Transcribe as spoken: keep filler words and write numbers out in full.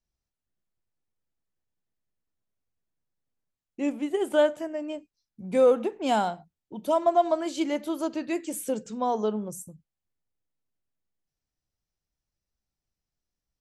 Ya bir de zaten hani gördüm ya, utanmadan bana jileti uzatıyor, diyor ki sırtıma alır mısın?